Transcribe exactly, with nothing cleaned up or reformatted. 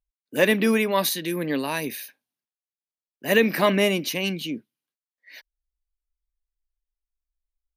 Let him do what he wants to do in your life. Let him come in and change you.